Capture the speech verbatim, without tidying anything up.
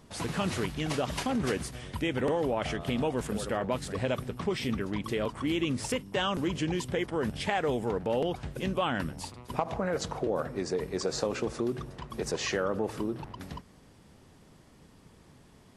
the country in the hundreds. David Orwasher came over from Starbucks to head up the push into retail, creating sit-down, read your newspaper, and chat over a bowl environments. Popcorn at its core is a, is a social food. It's a shareable food.